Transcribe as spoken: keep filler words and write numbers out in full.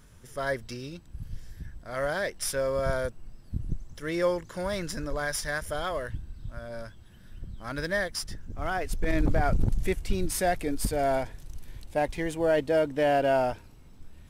five D. All right, so uh, three old coins in the last half hour. Uh, on to the next. All right, it's been about fifteen seconds. Uh, in fact, here's where I dug that uh,